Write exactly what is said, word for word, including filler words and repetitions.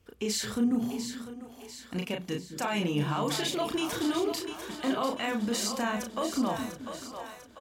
is genoeg. Is genoeg. Is genoeg. En ik heb de tiny houses nog niet genoemd. En oh, er bestaat ook nog